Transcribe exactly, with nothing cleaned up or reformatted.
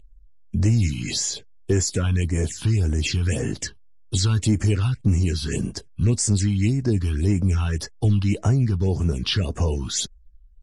Dies ist eine gefährliche Welt. Seit die Piraten hier sind, nutzen sie jede Gelegenheit, um die eingeborenen Chapos